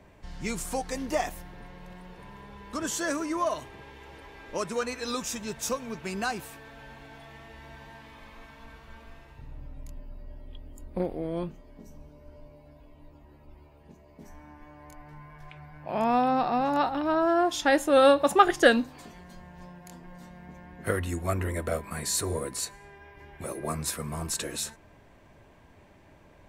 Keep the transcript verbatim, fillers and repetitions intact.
You fucking deaf? Gonna say who you are? Or do I need to loosen your tongue with me knife? Oh oh. Oh, oh, oh, scheiße. Was mache ich denn? Heard you wondering about my swords. Well, one's for monsters.